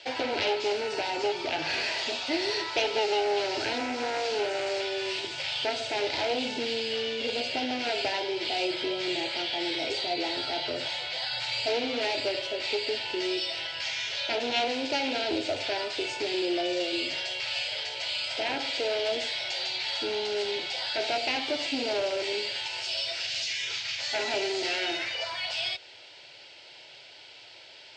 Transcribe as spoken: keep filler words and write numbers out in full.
Kung idea mo valid ah. Pwede rin yung ano, yung postal I D. Basta mga valid I D yung natang kanila isa lang. Tapos, ayun nga, birth certificate. Pag meron ka nun, ipapractice na nila yun. Tapos, um, pagkatapos nun, okay na.